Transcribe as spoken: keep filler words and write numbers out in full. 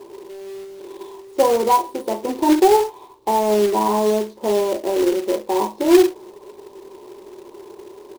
So that's the second tempo, and now let's play it a little bit faster.